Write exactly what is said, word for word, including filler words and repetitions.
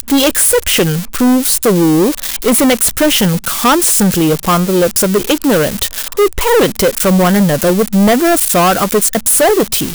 The exception proves the rule is an expression constantly upon the lips of the ignorant, who parrot it from one another with never a thought of its absurdity.